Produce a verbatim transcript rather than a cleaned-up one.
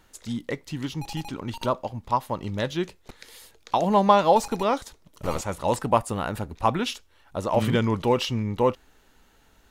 die Activision-Titel und ich glaube auch ein paar von Imagic auch nochmal rausgebracht. Oder was heißt rausgebracht, sondern einfach gepublished. Also auch mhm. wieder nur deutschen, deutschen